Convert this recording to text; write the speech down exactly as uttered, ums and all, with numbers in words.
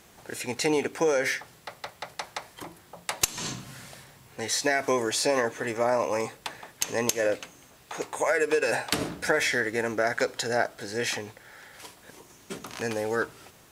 But if you continue to push, they snap over center pretty violently, and then you gotta put quite a bit of pressure to get them back up to that position. Then they work